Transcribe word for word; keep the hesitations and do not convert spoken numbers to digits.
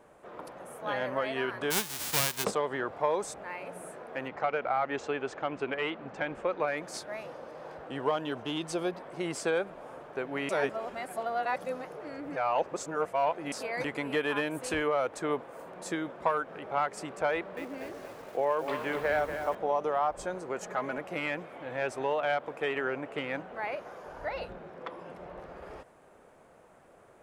And what right you on. would do is you slide this over your post. Nice. And you cut it, obviously, this comes in eight and ten foot lengths. Great. You run your beads of adhesive that we... Yeah, you can get it into a two, two part epoxy type. Mm-hmm. Or we do have a couple other options which come in a can. It has a little applicator in the can. Right, great.